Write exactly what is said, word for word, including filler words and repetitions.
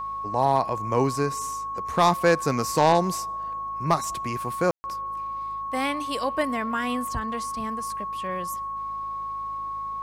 The law of Moses, the prophets, and the Psalms must be fulfilled. Then he opened their minds to understand the scriptures.